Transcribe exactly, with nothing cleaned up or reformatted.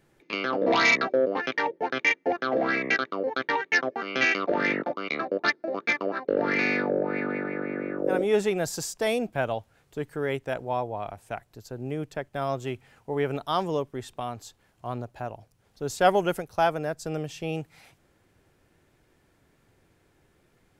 And I'm using the sustain pedal to create that wah-wah effect. It's a new technology where we have an envelope response on the pedal. So there's several different clavinets in the machine.